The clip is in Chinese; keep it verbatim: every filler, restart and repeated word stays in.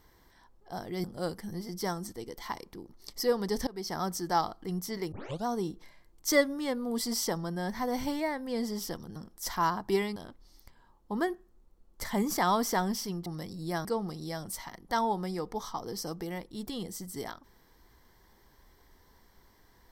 呃，人二可能是这样子的一个态度，所以我们就特别想要知道林志玲到底真面目是什么呢？她的黑暗面是什么呢？查别人呢？我们很想要相信我们一样，跟我们一样惨。当我们有不好的时候，别人一定也是这样。